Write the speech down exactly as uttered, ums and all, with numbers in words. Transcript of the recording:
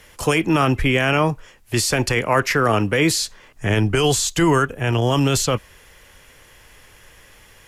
Clayton on piano, Vicente Archer on bass, and Bill Stewart, an alumnus of